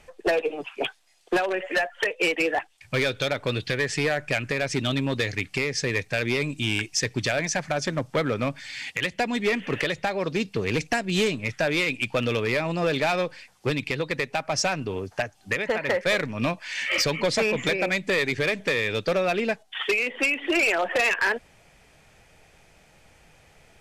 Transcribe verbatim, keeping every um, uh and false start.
la herencia. La obesidad se hereda. Oiga, doctora, cuando usted decía que antes era sinónimo de riqueza y de estar bien, y se escuchaban esa frase en los pueblos, ¿no? Él está muy bien porque él está gordito, él está bien, está bien. Y cuando lo veían a uno delgado, bueno, ¿y qué es lo que te está pasando? Está, debe estar enfermo, ¿no? Son cosas sí, completamente sí. diferentes, doctora Dalila. Sí, sí, sí, o sea, antes